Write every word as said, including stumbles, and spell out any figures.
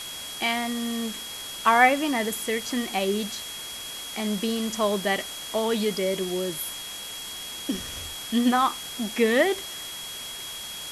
And arriving at a certain age and being told that all you did was not good,